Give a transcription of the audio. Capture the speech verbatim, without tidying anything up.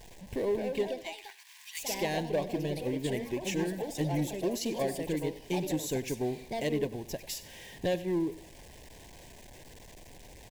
Pro, you can scan documents or even a picture and use O C R to turn it into searchable, editable text. Now, if you